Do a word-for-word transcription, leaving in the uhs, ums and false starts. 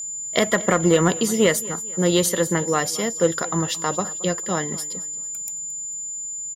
Эта проблема известна, но есть разногласия только о масштабах и актуальности.